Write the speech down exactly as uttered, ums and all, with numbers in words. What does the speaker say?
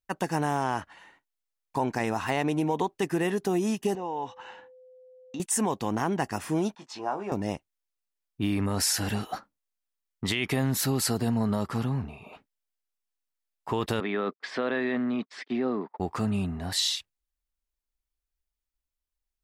だったかな。今回は早めに戻ってくれるといいけど、いつもとなんだか雰囲気違うよね。今さら事件捜査でもなかろうに、こたびは腐れ縁に付き合う他になし。